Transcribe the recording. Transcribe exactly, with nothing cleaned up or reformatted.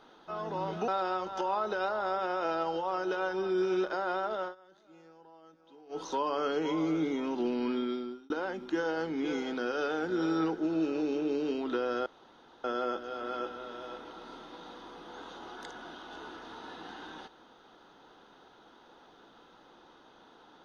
قَلَا وَلَلْآخِرَةُ خَيْرٌ لَكَ مِنَ الْأُولَى.